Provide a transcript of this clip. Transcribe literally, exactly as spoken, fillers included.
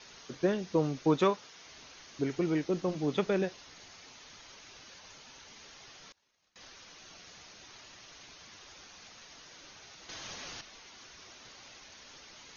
सकते हैं, तुम पूछो। बिल्कुल बिल्कुल, तुम पूछो पहले।